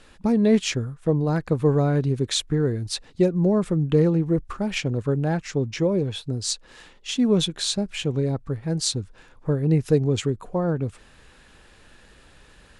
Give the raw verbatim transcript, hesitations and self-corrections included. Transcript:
by nature from lack of variety of experience, yet more from daily repression of her natural joyousness, she was exceptionally apprehensive where anything was required of her.